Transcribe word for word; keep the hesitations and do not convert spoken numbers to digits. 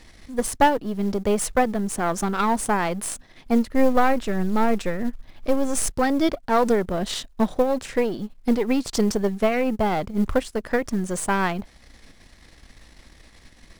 The spout even did they spread themselves on all sides, and grew larger and larger. It was a splendid elder bush, a whole tree, and it reached into the very bed and pushed the curtains aside.